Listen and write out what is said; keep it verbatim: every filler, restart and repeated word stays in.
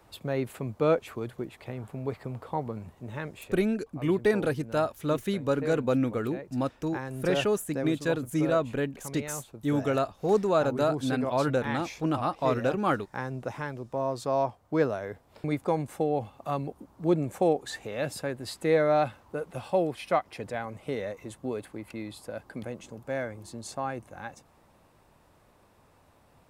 Spring gluten ರಹಿತ fluffy burger ಬನ್ನುಗಳು ಮತ್ತು Fresho signature jeera bread sticks ಇವುಗಳ ಹೋದ್ವಾರದ ನನ್ನ ಆರ್ಡರ್ನ ಪುನಃ ಆರ್ಡರ್ ಮಾಡು. We've gone for um, wooden forks here, so the steerer, the, the whole structure down here is wood. We've used uh, conventional bearings inside that.